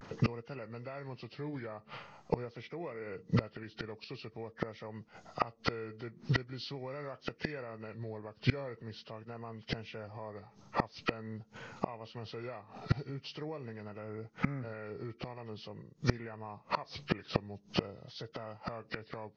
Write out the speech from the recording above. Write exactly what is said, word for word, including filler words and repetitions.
dåligt heller. Men däremot så tror jag, och jag förstår där till viss del också supportrar, som att det, det blir svårare att acceptera när målvakt gör ett misstag när man kanske har haft en, ja, vad ska man säga, utstrålningen eller mm. eh, uttalanden som William har haft liksom, mot att eh, sätta högre krav